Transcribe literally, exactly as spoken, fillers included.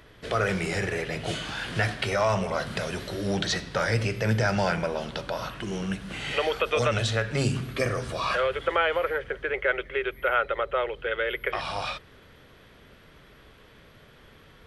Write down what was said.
Paremmin herreilleen, kun näkee aamulla, että on joku uutiset tai heti, että mitä maailmalla on tapahtunut, niin no, mutta tuota... on ne sieltä, niin, kerro vaan. Joo, tämä ei varsinaisesti tietenkään nyt liity tähän, tämä taulu-T V, eli siis... Aha.